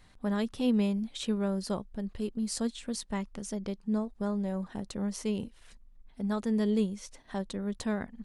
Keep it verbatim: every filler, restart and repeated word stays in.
When I came in, she rose up and paid me such respect as I did not well know how to receive, and not in the least how to return.